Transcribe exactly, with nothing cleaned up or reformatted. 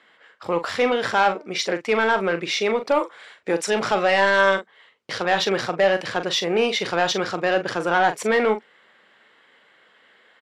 אנחנו לוקחים מרחב, משתלטים עליו, מלבישים אותו, ויוצרים חוויה, חוויה שמחברת אחד לשני, שהיא חוויה שמחברת בחזרה לעצמנו.